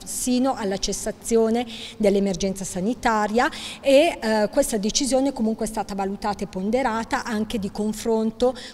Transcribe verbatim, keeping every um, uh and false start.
sino alla cessazione dell'emergenza sanitaria e eh, questa decisione comunque è stata valutata e ponderata anche di confronto